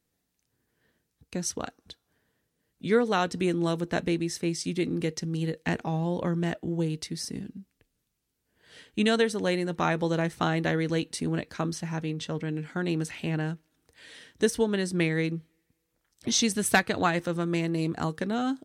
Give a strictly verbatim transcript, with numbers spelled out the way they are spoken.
Guess what? You're allowed to be in love with that baby's face you didn't get to meet at all or met way too soon. You know, there's a lady in the Bible that I find I relate to when it comes to having children, and her name is Hannah. This woman is married. She's the second wife of a man named Elkanah,